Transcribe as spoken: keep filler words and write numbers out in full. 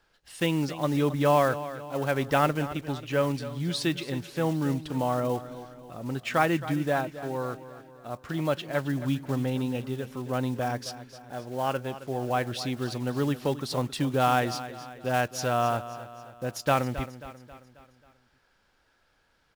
things on the O B R. I will have a Donovan Peoples-Jones usage and film room tomorrow. Uh, I'm going to try to do that for uh, pretty much every week remaining. I did it for running backs. I have a lot of it for wide receivers. I'm going to really focus on two guys. That's, uh, that's Donovan Peoples.